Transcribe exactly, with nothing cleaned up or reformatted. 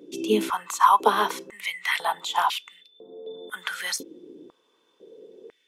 ich dir von zauberhaften Winterlandschaften und du wirst